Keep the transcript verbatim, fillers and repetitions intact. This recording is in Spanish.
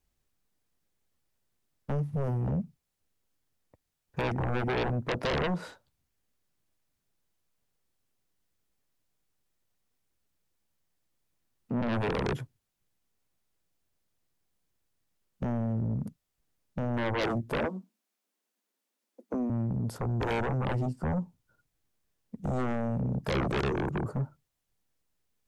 Ujú. Pero empatados. No, a ver, a ver. Mm, una varita, un sombrero mágico y un caldero de bruja.